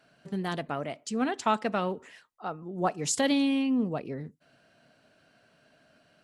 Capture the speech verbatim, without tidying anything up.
than that about it. Do you want to talk about um, what you're studying, what you're